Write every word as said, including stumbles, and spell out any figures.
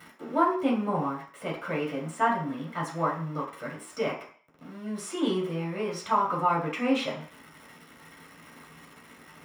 "One thing more," said Craven suddenly, as Wharton looked for his stick. "You see, there is talk of arbitration."